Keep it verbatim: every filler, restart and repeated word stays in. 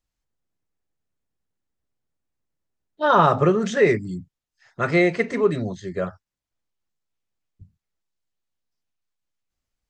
Ah, producevi? Ma che, che tipo di musica?